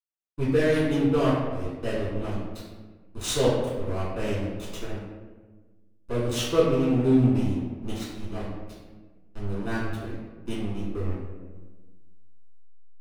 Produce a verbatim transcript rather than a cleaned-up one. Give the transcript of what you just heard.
We buried him darkly, dead of night, the salt for our bayonet train, by the struggling moonbeam, misty light, and the lantern dimly burned.